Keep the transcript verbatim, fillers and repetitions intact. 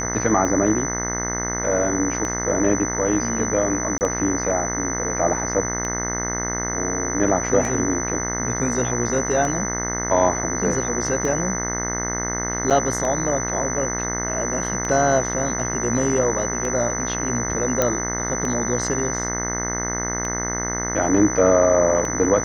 اتفق مع زمايلي آه، نشوف نادي كويس مم. كده نأجر فيه ساعة اتنين تلاتة على حسب، ونلعب شوية بتنزل حلوين كده. بتنزل حجوزات يعني اه حجوزات بتنزل حجوزات يعني لا بس عمرك عمرك يعني اخدتها فاهم اكاديمية وبعد كده ناشئين والكلام ده، اخدت الموضوع سيريس؟ يعني انت دلوقتي